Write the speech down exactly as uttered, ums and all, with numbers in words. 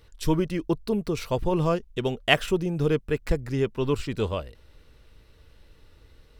ছবিটি অত্যন্ত সফল হয় এবং একশো দিন ধরে প্রেক্ষাগৃহে প্রদর্শিত হয়।